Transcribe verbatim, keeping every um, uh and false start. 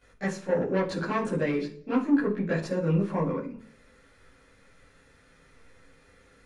As for what to cultivate, nothing could be better than the following.